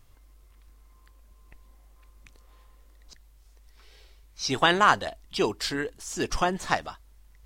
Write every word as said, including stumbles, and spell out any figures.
喜欢辣的就吃四川菜吧。